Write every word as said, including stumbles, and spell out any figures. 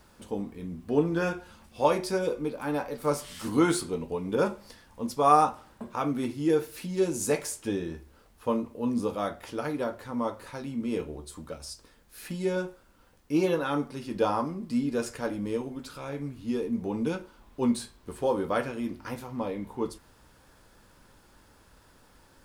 In Bunde, heute mit einer etwas größeren Runde. Und zwar haben wir hier vier Sechstel von unserer Kleiderkammer Calimero zu Gast. Vier ehrenamtliche Damen, die das Calimero betreiben hier in Bunde. Und bevor wir weiterreden, einfach mal eben kurz